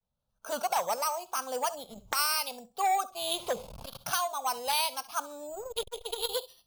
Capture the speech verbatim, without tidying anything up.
คือก็แบบว่าเล่าให้ฟังเลยว่าอีป้าเนี่ยมันจู้จี้จุกเข้ามาวันแรกนะทำ